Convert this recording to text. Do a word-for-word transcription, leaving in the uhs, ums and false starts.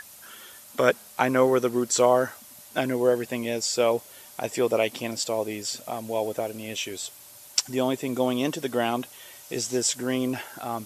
But I know where the roots are. I know where everything is, so I feel that I can install these um, well without any issues. The only thing going into the ground is this green um,